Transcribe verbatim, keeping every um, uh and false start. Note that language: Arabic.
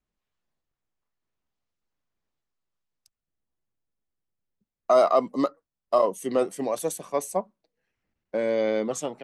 اه. آه، م- آه، في م- في مؤسسه خاصه. آه، مثلا